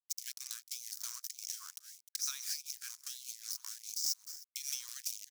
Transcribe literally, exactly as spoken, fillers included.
Because I know you had roles in the original.